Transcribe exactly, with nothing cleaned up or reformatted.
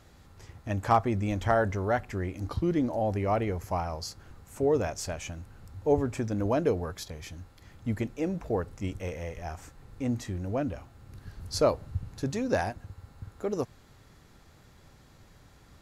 and copied the entire directory, including all the audio files for that session, over to the Nuendo workstation, you can import the A A F into Nuendo. So, to do that, go to the